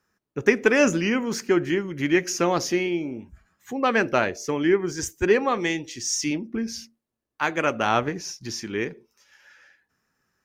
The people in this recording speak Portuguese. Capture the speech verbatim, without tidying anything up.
Eu tenho três livros que eu digo, diria que são assim fundamentais. São livros extremamente simples, agradáveis de se ler.